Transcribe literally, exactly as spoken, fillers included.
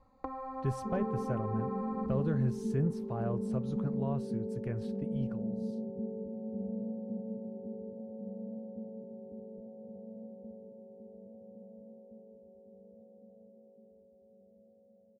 Despite the settlement, Felder has since filed subsequent lawsuits against the Eagles.